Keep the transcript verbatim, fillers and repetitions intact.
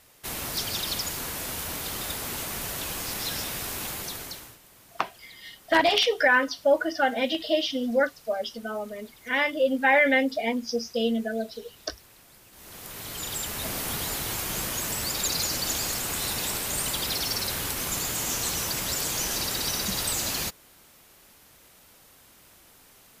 Foundation grants focus on education, workforce development, and environment and sustainability.